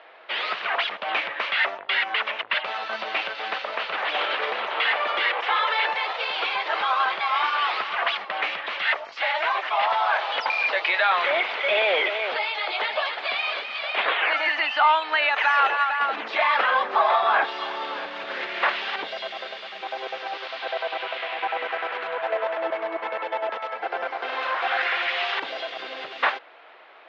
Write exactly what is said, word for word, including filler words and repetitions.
Check it out. This is. This is only about Channel four.